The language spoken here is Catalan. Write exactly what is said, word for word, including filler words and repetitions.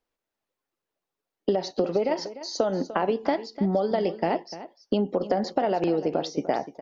Les torberes són hàbitats molt delicats importants per a la biodiversitat.